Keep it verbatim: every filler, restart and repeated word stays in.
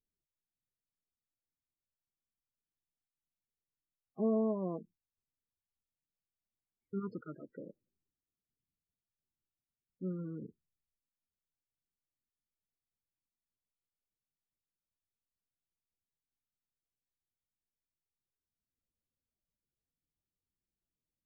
ああ。島とかだと。うん。